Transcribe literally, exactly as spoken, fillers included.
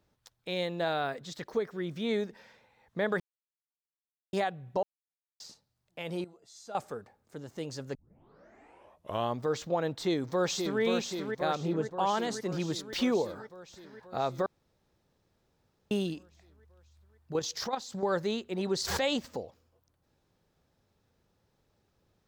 in uh, just a quick review, remember he had boldness and he suffered for the things of the Um, verse one and two. Verse two, three, verse three um, he was honest and he was pure. Uh, verse he was trustworthy and he was faithful.